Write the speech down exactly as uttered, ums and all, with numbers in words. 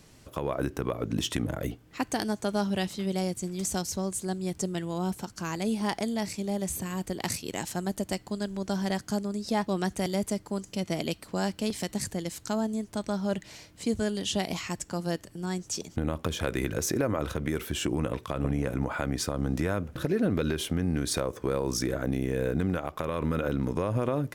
قواعد التباعد الاجتماعي. حتى أن التظاهرة في ولاية نيو ساوث ويلز لم يتم الموافقة عليها إلا خلال الساعات الأخيرة، فمتى تكون المظاهرة قانونية ومتى لا تكون كذلك، وكيف تختلف قوانين التظاهر في ظل جائحة كوفيد تسعة عشر؟ نناقش هذه الأسئلة مع الخبير في الشؤون القانونية المحامي سايمون دياب. خلينا نبلش من نيو ساوث ويلز، يعني نمنع قرار منع المظاهرة